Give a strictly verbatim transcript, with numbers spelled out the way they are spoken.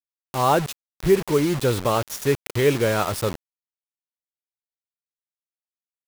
آج پھر کوئی جذبات سے کھیل گیا اسد